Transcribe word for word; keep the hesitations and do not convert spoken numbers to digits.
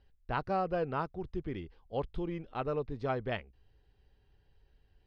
টাকা আদায় না করতে পেরে অর্থঋণ আদালতে যায় ব্যাংক